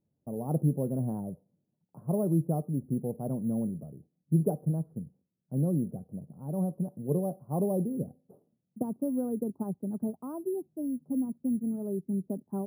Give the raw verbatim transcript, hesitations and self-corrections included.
And a lot of people are going to have, how do I reach out to these people if I don't know anybody? You've got connections. I know you've got connections. I don't have connections. What do I, how do I do that? That's a really good question. Okay, obviously connections and relationships help